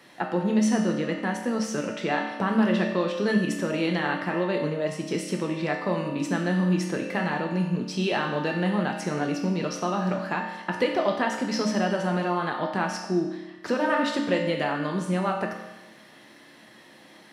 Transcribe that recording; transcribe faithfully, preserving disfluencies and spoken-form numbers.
A pohníme sa do devätnásteho storočia. Pán Mareš, ako študent histórie na Karlovej univerzite ste boli žiakom významného historika národných hnutí a moderného nacionalizmu Miroslava Hrocha. A v tejto otázke by som sa rada zamerala na otázku, ktorá nám ešte prednedávnom znela tak